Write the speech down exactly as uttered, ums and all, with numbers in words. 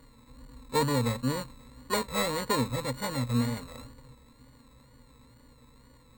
โอ้เบื่อแบบนี้แล้วทางนี้สรุปให้จะเข้ามาทำไม